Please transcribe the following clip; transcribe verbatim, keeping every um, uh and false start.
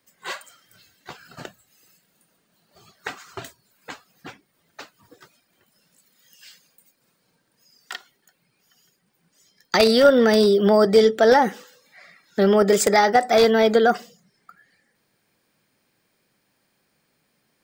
Ayun, may model pala. May model sa dagat. Ayun mga idol, oh.